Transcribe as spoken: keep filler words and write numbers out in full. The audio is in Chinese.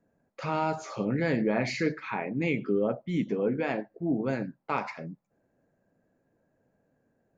他曾任袁世凯内阁弼德院顾问大臣。